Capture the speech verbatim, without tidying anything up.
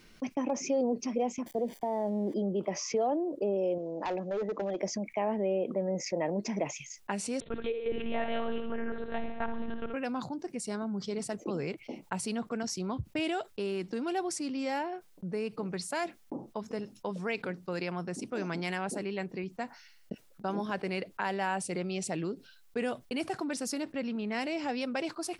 ¿Cómo estás, Rocío? Y muchas gracias por esta invitación eh, a los medios de comunicación que acabas de, de mencionar. Muchas gracias. Así es, porque el día de hoy, bueno, nosotros estamos en otro programa juntos que se llama Mujeres al Poder, sí. Así nos conocimos, pero eh, tuvimos la posibilidad de conversar off, the, off record, podríamos decir, porque mañana va a salir la entrevista. Vamos a tener a la Seremi de Salud, pero en estas conversaciones preliminares habían varias cosas